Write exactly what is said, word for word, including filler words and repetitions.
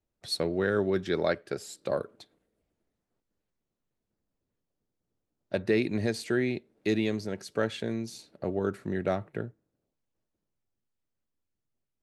So where would you like to start? A date in history, idioms and expressions, a word from your doctor.